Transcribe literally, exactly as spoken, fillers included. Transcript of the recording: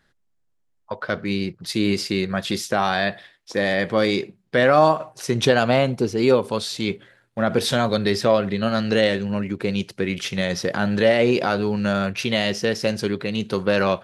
Ho capito, sì, sì, ma ci sta, eh. Se poi, però, sinceramente, se io fossi una persona con dei soldi, non andrei ad uno you can eat per il cinese, andrei ad un cinese senza you can eat, ovvero